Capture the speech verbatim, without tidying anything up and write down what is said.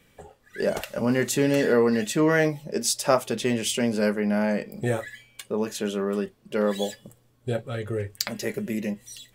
Yeah, and when you're tuning or when you're touring, it's tough to change your strings every night. Yeah. The elixirs are really durable. Yep, I agree. And take a beating.